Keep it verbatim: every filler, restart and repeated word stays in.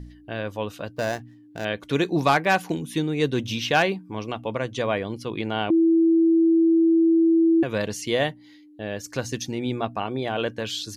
Wolf E T, który, uwaga, funkcjonuje do dzisiaj. Można pobrać działającą i na wersję z klasycznymi mapami, ale też z